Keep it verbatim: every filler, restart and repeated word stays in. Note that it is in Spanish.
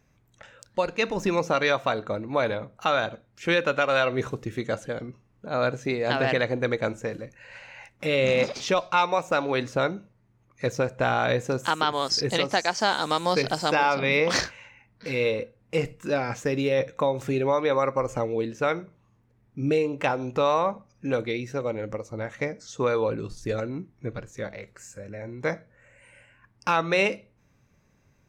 ¿Por qué pusimos arriba a Falcon? Bueno, a ver, yo voy a tratar de dar mi justificación. A ver si antes ver. que la gente me cancele. Eh, yo amo a Sam Wilson. Eso está... Eso es, amamos. Eso en esta casa amamos a Sam sabe. Wilson. eh, esta serie confirmó mi amor por Sam Wilson. Me encantó lo que hizo con el personaje. Su evolución me pareció excelente. Amé